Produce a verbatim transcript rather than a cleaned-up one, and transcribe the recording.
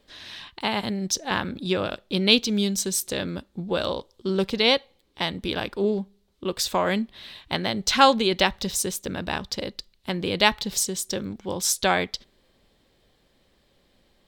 And um, your innate immune system will look at it and be like, oh, looks foreign, and then tell the adaptive system about it. And the adaptive system will start